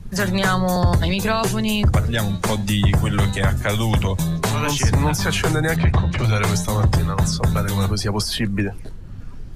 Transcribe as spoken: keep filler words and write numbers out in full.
Torniamo ai microfoni. Parliamo un po' di quello che è accaduto. Non si, non si accende neanche il computer questa mattina, non so bene come sia possibile.